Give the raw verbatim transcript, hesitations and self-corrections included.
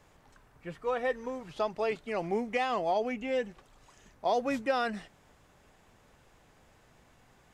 Just go ahead and move someplace, you know, move down. All we did, all we've done